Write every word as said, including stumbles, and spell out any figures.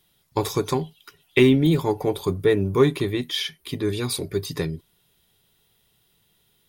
Entre-temps, Amy rencontre Ben Boykewich qui devient son petit ami.